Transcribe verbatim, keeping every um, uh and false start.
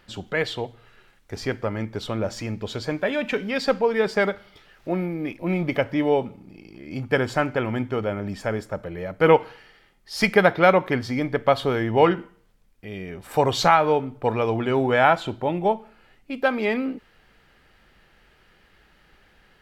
su peso, que ciertamente son las ciento sesenta y ocho, y ese podría ser un, un indicativo interesante al momento de analizar esta pelea. Pero sí queda claro que el siguiente paso de Bivol, eh, forzado por la W B A, supongo, y también